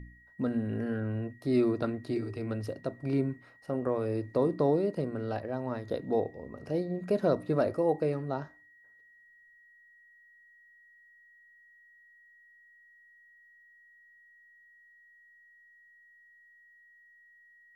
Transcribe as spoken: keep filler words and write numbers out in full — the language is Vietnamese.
Mình, ừm, chiều tầm chiều thì mình sẽ tập gym, xong rồi tối tối thì mình lại ra ngoài chạy bộ. Bạn thấy kết hợp như vậy có ok không ta?